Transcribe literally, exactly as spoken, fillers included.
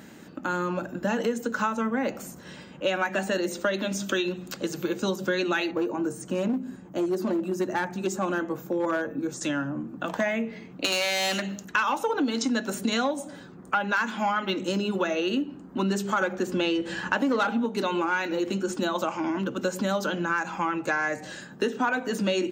um, that is the CosRX. And like I said, it's fragrance free. It's, it feels very lightweight on the skin, and you just want to use it after your toner, before your serum, okay? And I also want to mention that the snails are not harmed in any way when this product is made. I think a lot of people get online and they think the snails are harmed, but the snails are not harmed, guys. This product is made